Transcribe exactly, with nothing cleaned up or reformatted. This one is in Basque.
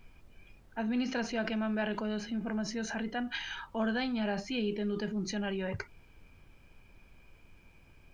Administrazioak eman beharreko edozein informazio sarritan ordainarazi egiten dute funtzionarioek.